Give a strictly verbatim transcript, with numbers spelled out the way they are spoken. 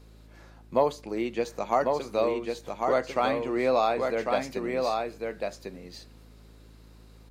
Mostly just the hearts Mostly of those just the hearts who are trying to realize their destinies. To realize their destinies.